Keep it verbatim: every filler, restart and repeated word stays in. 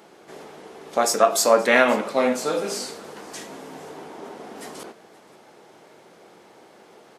Place it upside down on a clean surface.